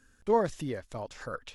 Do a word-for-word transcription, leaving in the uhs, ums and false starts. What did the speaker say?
Dorothea felt hurt.